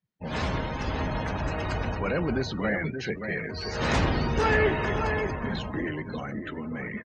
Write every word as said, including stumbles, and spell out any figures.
Whatever this grand trick is, is really going to amaze.